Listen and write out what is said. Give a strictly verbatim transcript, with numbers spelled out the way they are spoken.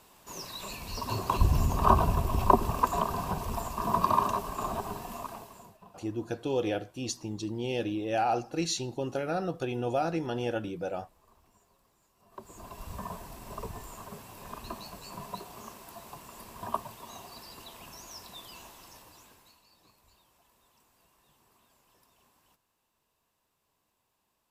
Educatori, artisti, ingegneri e altri si incontreranno per innovare in maniera libera.